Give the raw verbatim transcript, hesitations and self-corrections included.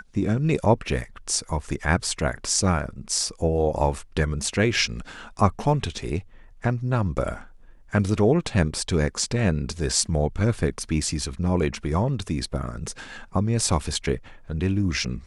the only objects of the abstract science or of demonstration are quantity and number, and that all attempts to extend this more perfect species of knowledge beyond these bounds are mere sophistry and illusion.